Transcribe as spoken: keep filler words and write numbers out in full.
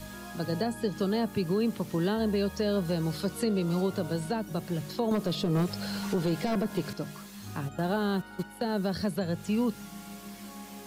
בגדה סרטוני הפיגועים פופולריים ביותר ומופצים במהירות הבזק בפלטפורמות השונות ובעיקר בטיקטוק. ההדרה, התפוצה והחזרתיות